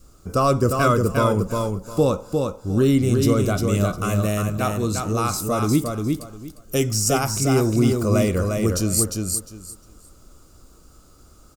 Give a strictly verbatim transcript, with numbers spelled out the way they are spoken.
Dog devoured the bone, the bone, but but really enjoyed that meal, and then that was last Friday week, exactly a week later, which is which is.